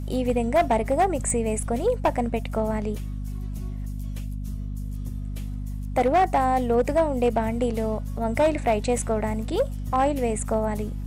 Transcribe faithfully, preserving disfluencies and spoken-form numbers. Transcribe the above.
ఈ విధంగా బరకగా మిక్సీ వేసుకొని పక్కన పెట్టుకోవాలి. తరువాత లోతుగా ఉండే బాండీలో వంకాయలు ఫ్రై చేసుకోవడానికి ఆయిల్ వేసుకోవాలి.